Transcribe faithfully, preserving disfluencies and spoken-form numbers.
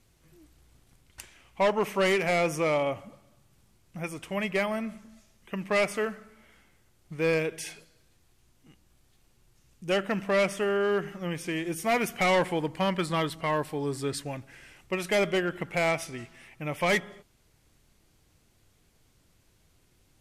Harbor Freight has a has a twenty gallon compressor that their compressor, let me see, it's not as powerful, the pump is not as powerful as this one, but it's got a bigger capacity. And if I